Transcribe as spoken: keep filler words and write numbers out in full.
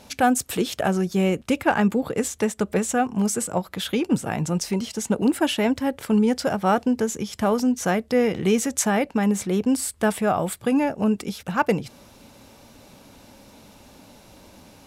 Abstandspflicht. Also je dicker ein Buch ist, desto besser muss es auch geschrieben sein. Sonst finde ich das eine Unverschämtheit von mir zu erwarten, dass ich tausend Seiten Lesezeit meines Lebens dafür aufbringe und ich habe nicht.